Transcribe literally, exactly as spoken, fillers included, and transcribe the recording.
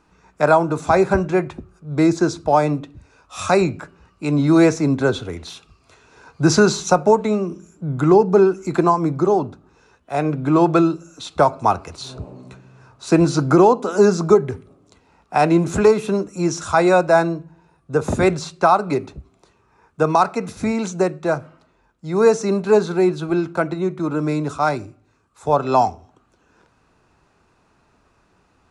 around five hundred basis point hike in U S interest rates. This is supporting global economic growth and global stock markets. Since growth is good and inflation is higher than the Fed's target, the market feels that uh, U S interest rates will continue to remain high for long.